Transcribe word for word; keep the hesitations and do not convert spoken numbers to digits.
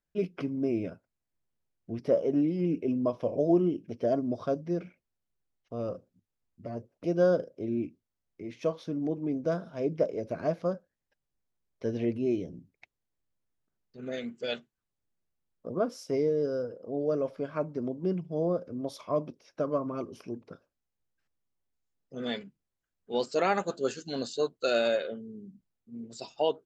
الكمية وتقليل المفعول بتاع المخدر. فبعد كده ال- الشخص المدمن ده هيبدأ يتعافى تدريجيا. تمام فعلا. فبس هي هو لو في حد مدمن، هو المصحة بتتبع مع الأسلوب ده. تمام. والصراحة أنا كنت بشوف منصات آه، مصحات